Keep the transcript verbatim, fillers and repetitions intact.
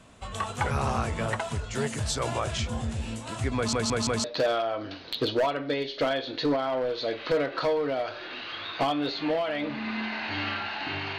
Oh, I gotta quit drinking so much. I'll give my my my. my. Um, his water base dries in two hours. I put a coat uh, on this morning.